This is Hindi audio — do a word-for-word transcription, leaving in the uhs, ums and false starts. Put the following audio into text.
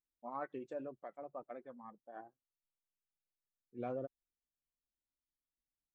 वहाँ टीचर लोग पकड़ पकड़ के मारता है। लग रहा